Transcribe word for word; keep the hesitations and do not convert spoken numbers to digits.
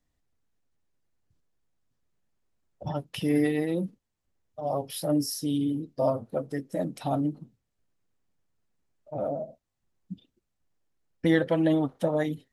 Okay, option C तौर कर देते हैं, धान अ, पेड़ पर नहीं उगता भाई।